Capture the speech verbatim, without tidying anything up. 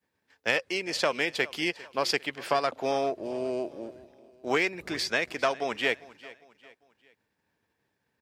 É, inicialmente aqui, nossa equipe fala com o, o, o Eniclis, né, que dá o bom dia.